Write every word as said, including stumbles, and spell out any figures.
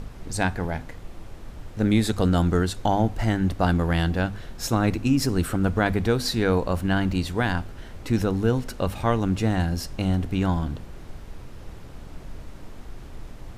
Zacharek. The musical numbers, all penned by Miranda, slide easily from the braggadocio of nineties rap to the lilt of Harlem jazz and beyond.